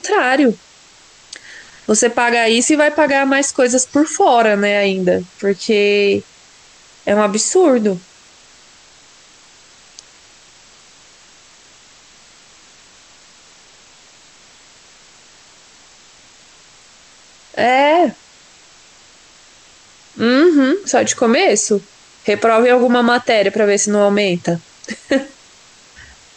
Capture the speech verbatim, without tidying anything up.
contrário. Você paga isso e vai pagar mais coisas por fora, né, ainda. Porque é um absurdo. É. Uhum, só de começo. Reprove alguma matéria pra ver se não aumenta.